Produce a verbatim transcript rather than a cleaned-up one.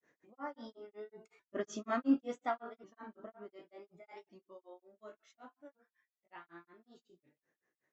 Poi mh, prossimamente io stavo pensando proprio di organizzare tipo un workshop tra amici